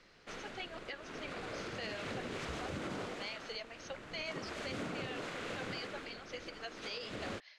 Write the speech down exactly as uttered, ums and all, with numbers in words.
Só tenho, eu não tenho condição, né? Eu seria mãe solteira, de três crianças também, eu também não sei se eles aceitam.